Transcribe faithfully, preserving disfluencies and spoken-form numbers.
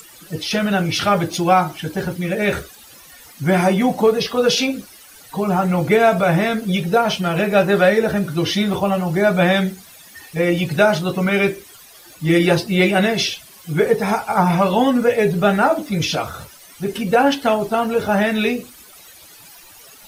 את שמן המשחה בצורה שתכף נראה איך. והיו קודש קודשים, כל הנוגע בהם יקדש, מהרגע הזה ואילך הם קדושים, וכל הנוגע בהם יקדש, זאת אומרת ייענש. ואת האהרון ואת בניו תמשך, וקידשת אותם לכהן לי.